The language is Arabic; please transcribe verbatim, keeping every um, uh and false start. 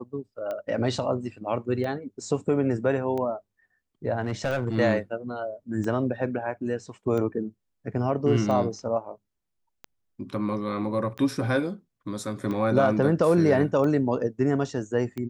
برضه ف يعني ماليش قصدي في الهاردوير، يعني السوفت وير بالنسبه لي هو يعني الشغف بتاعي، امم فانا من زمان بحب الحاجات اللي هي سوفت وير وكده، لكن هاردوير صعب امم الصراحه. طب ما ما جربتوش في حاجة مثلا في مواد لا طب انت عندك قول لي، يعني في. انت قول لي المو- الدنيا ماشيه ازاي فيه